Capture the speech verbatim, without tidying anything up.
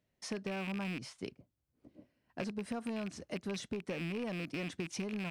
der Romanistik. Also bevor wir uns etwas später näher mit ihren speziellen